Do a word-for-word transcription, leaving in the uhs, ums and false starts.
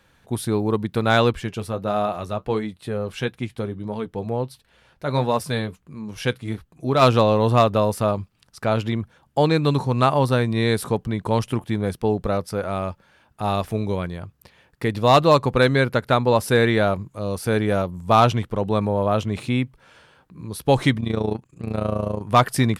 skúsil urobiť to najlepšie, čo sa dá a zapojiť všetkých, ktorí by mohli pomôcť. Tak on vlastne všetkých urážal, rozhádal sa s každým. On jednoducho naozaj nie je schopný konštruktívnej spolupráce a, a fungovania. Keď vládol ako premiér, tak tam bola séria, séria vážnych problémov a vážnych chýb. Spochybnil vakcíny,